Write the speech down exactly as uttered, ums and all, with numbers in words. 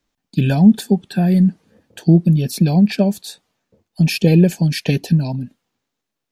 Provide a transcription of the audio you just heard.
Die Landvogteien trugen jetzt Landschafts- an Stelle von Städtenamen.